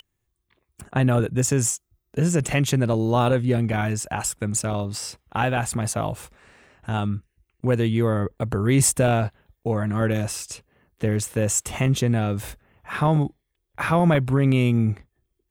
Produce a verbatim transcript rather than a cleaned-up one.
I know that this is this is a tension that a lot of young guys ask themselves. I've asked myself, um, whether you're a barista or an artist, there's this tension of how how am I bringing